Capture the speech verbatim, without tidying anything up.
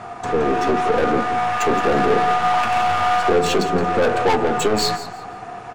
So it would take forever to change down to it. So let's just make that twelve inches.